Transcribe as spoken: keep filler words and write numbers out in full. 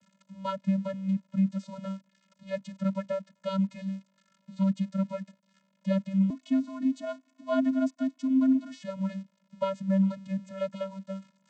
माथेबांनी प्रीत सोना या चित्रपटात काम केले, जो चित्रपट त्यातील मुख्य जोडीच्या वादग्रस्त चुंबन दृश्यामुळे बातम्यांमध्ये झळकला होता.